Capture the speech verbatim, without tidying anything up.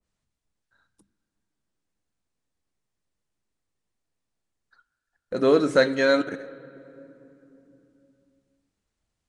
Ya doğru, sen genelde